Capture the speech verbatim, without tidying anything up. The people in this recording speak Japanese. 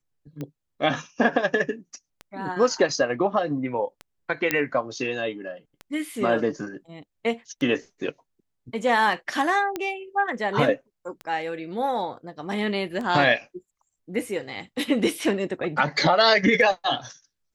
もしかしたらご飯にもかけれるかもしれないぐらい、ですよね。マヨネーズえ好きですよ。えじゃあ、唐揚げは、じゃあ、レはい。モンとかよりも、なんかマヨネーズは派い。ですよね。ですよねとか言って。あ、唐揚げが、